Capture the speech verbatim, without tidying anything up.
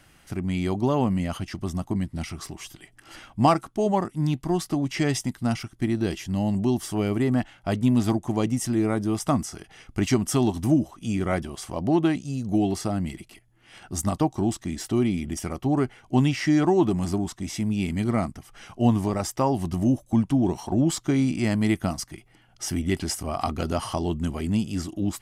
Некоторыми ее главами я хочу познакомить наших слушателей. Марк Помер не просто участник наших передач, но он был в свое время одним из руководителей радиостанции, причем целых двух, и «Радио Свобода», и «Голоса Америки». Знаток русской истории и литературы, он еще и родом из русской семьи эмигрантов. Он вырастал в двух культурах — русской и американской. Свидетельства о годах Холодной войны из уст